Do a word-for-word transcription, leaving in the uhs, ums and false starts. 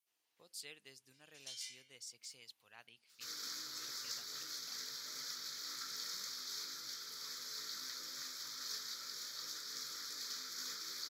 Pot ser des d'una relació de sexe esporàdic fins a una relació d'amor estable.